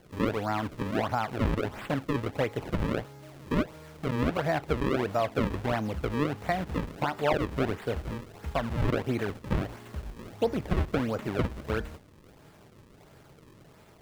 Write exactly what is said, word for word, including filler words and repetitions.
get around to more hot water, simply to take it to the wheel. You never have to worry about them again with the real tank hot water heater system from the heater. We'll be talking with you, experts.